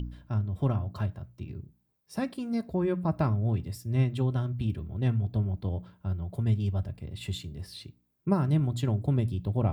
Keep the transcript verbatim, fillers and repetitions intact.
あのホラーを描いたっていう。最近ね、こういうパターン多いですね。ジョーダン・ピールもね、もともとあのコメディ畑出身ですし。まあね、もちろんコメディとホラー